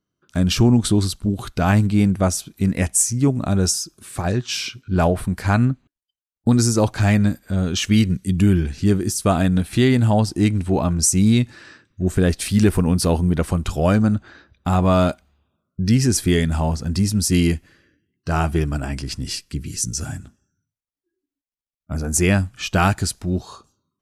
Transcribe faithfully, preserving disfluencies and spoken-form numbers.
Ein schonungsloses Buch dahingehend, was in Erziehung alles falsch laufen kann. Und es ist auch kein äh, Schweden-Idyll. Hier ist zwar ein Ferienhaus irgendwo am See, wo vielleicht viele von uns auch irgendwie davon träumen, aber dieses Ferienhaus an diesem See, da will man eigentlich nicht gewesen sein. Also ein sehr starkes Buch,